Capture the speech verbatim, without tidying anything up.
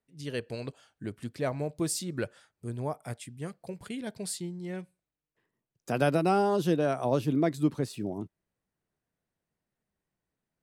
d'y répondre le plus clairement possible. Benoît, as-tu bien compris la consigne ? Tadadada, j'ai, la... Alors, j'ai le max de pression. Hein.